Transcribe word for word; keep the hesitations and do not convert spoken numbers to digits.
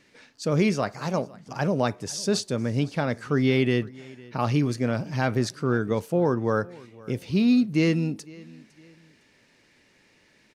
So he's like, I don't, I don't like this system. And he kind of created how he was going to have his career go forward, where if he didn't